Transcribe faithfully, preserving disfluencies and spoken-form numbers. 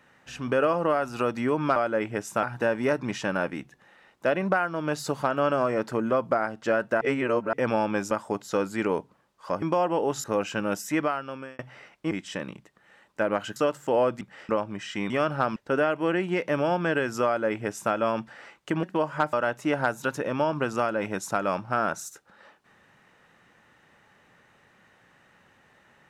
به رو از رادیو علیه السلام اهدویت میشنوید. در این برنامه سخنان آیت الله بهجت در ایراب امامه و خودسازی رو خواهیم بار با استادکارشناسی برنامه این شنید. در بخش اقتصاد فؤادی راه میشیم یان هم تا درباره امام رضا علیه السلام که با حفارتی حضرت امام رضا علیه السلام هست.